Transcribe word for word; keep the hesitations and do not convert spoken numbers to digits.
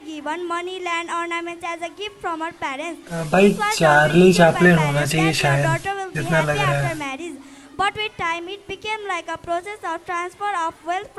given money, land, ornaments as a gift from her parents. भाई Charlie Chaplin होना चाहिए शायद, जितना लग रहा है. But with time, it became like a process of transfer of wealth